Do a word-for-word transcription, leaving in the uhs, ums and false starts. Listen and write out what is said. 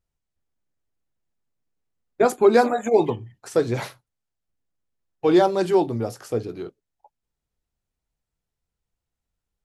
Biraz polyanlacı oldum kısaca. Polyanlacı oldum biraz kısaca diyorum.